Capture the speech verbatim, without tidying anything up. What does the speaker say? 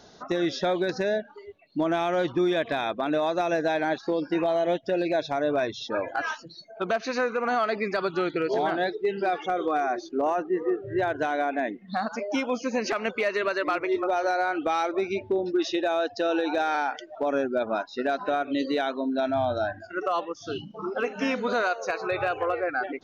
তেইশশো গেছে মনে হয় ওই দুই এটা মানে অদালে যায় না চলতি বাজার হচ্ছে লিখা সাড়ে বাইশশো। তো ব্যবসার সাথে মনে হয় অনেকদিন যাবত জড়িত রয়েছে, অনেকদিন ব্যবসার বয়স, লস দিতে আর জায়গা নাই। আচ্ছা কি বুঝতেছেন সামনে পেঁয়াজের বাজার বাড়বে কি বাজার আন বাড়বে কি কমবে সেটা হচ্ছে লিখা পরের ব্যাপার, সেটা তো আর নিজে আগুন জানাও যায়, সেটা তো অবশ্যই। তাহলে কি বোঝা যাচ্ছে আসলে এটা বলা যায় না।